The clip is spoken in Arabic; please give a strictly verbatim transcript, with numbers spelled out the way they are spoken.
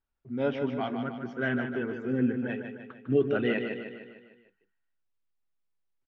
ماشي، والمعلومات تسرقنا وكده، بس انا اللي فاهم نقطه ليا.